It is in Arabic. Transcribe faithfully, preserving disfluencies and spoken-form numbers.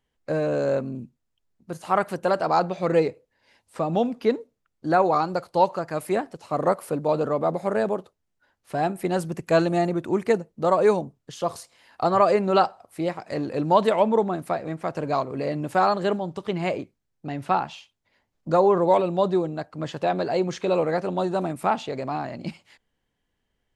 آم، بتتحرك في الثلاث ابعاد بحريه. فممكن لو عندك طاقه كافيه تتحرك في البعد الرابع بحريه برضه. فاهم؟ في ناس بتتكلم يعني بتقول كده، ده رايهم الشخصي. انا رايي انه لا، في ح- ال- الماضي عمره ما ينفع ما ينفع ترجع له، لان فعلا غير منطقي نهائي. ما ينفعش جو الرجوع للماضي، وانك مش هتعمل اي مشكله لو رجعت للماضي، ده ما ينفعش يا جماعه يعني.